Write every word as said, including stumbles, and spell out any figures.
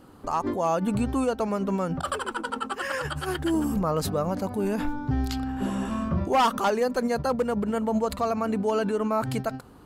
Aku aja gitu ya teman-teman. Aduh, males banget aku ya. Wah, kalian ternyata benar-benar membuat kolam mandi bola di rumah kita